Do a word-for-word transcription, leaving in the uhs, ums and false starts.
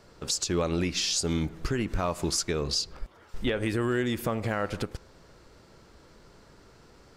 to unleash some pretty powerful skills. Yeah, he's a really fun character to play.